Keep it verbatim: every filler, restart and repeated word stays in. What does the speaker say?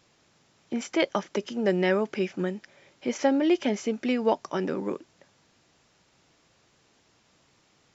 instead of taking the narrow pavement his family can simply walk on the road